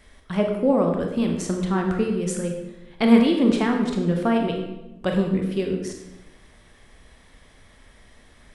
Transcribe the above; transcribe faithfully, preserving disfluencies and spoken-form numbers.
I had quarreled with him some time previously, and had even challenged him to fight me, but he refused.